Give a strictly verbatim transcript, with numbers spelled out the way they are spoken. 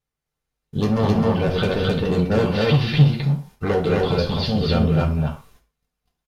Les membres de la fraternité meurent physiquement lors de la transmission de l'âme.